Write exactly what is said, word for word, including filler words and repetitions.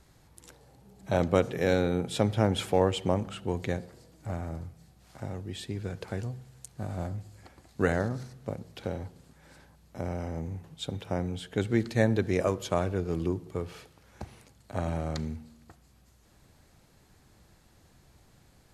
Uh, but uh, sometimes forest monks will get uh, uh, receive that title. Uh, rare, but uh, um, sometimes, because we tend to be outside of the loop of um,